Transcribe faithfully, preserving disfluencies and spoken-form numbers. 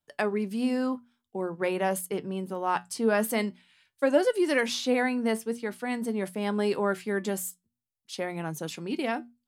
a review or rate us. It means a lot to us. And for those of you that are sharing this with your friends and your family, or if you're just sharing it on social media,